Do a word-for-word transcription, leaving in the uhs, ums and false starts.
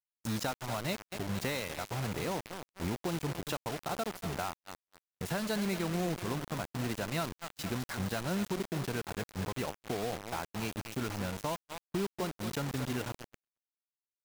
이자 평환액 공제라고 하는데요. 요건이 좀 복잡하고 까다롭습니다. 네, 사연자님의 경우 결론부터 말씀드리자면 지금 당장은 소득공제를 받을 방법이 없고 나중에 입주를 하면서 소유권 이전 등기를 하고